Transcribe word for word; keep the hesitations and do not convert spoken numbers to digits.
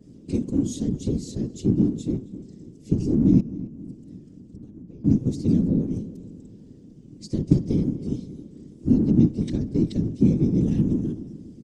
che con saggezza ci dice: figli miei, bene questi lavori, state attenti, non dimenticate i cantieri dell'anima,